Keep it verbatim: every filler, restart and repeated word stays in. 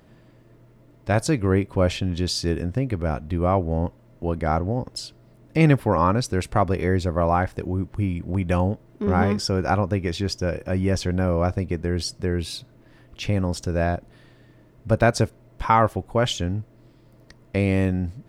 That's a great question to just sit and think about. Do I want what God wants? And if we're honest, there's probably areas of our life that we we, we don't, mm-hmm. right? So I don't think it's just a, a yes or no. I think it, there's there's channels to that. But that's a powerful question. And